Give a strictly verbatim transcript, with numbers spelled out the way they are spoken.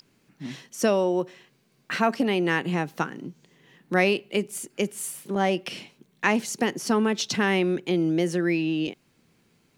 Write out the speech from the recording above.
Mm-hmm. So how can I not have fun? Right? It's it's like I've spent so much time in misery